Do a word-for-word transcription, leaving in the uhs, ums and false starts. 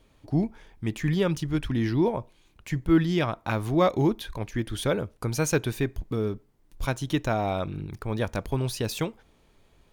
beaucoup, mais tu lis un petit peu tous les jours. Tu peux lire à voix haute quand tu es tout seul. Comme ça, ça te fait euh, pratiquer ta, comment dire, ta prononciation.